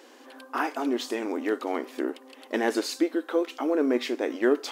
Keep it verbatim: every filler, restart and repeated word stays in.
I understand what you're going through. And as a speaker coach, I want to make sure that you're